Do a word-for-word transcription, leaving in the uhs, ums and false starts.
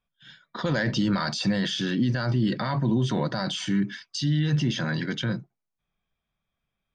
科莱迪马奇内是意大利阿布鲁佐大区基耶蒂省的一个镇。